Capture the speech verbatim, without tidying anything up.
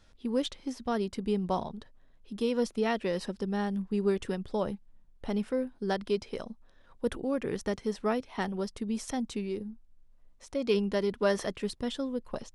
He wished his body to be embalmed. He gave us the address of the man we were to employ, Pennifer, Ludgate Hill, with orders that his right hand was to be sent to you, stating that it was at your special request